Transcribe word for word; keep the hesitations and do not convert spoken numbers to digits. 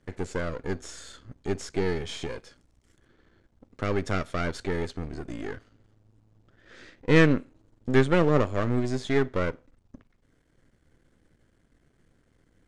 Check this out. It's it's scary as shit. Probably top five scariest movies of the year. And there's been a lot of horror movies this year, but